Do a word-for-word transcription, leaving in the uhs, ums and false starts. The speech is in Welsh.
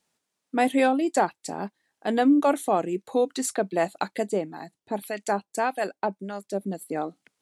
Mae rheoli data yn ymgorffori pob disgyblaeth academaidd, parthed data fel adnodd defnyddiol.